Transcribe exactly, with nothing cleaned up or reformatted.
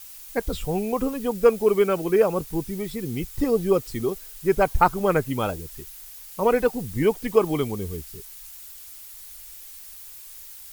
একটা সংগঠনে যোগদান করবে না বলে আমার প্রতিবেশীর মিথ্যে অজুহাত ছিল যে তার ঠাকুমা নাকি মারা গেছে। আমার এটা খুব বিরক্তিকর বলে মনে হয়েছে।